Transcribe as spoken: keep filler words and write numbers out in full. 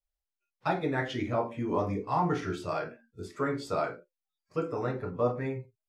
I can actually help you on the embouchure side, the strength side. Click the link above me